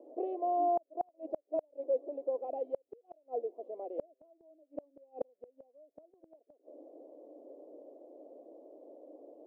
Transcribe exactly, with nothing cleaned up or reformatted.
Primo Roglic eskalarriko itzuliko garaie bigarren aldiz Jose Mari. Saldu honek iraun behar gehiago, saldu bihar zazu.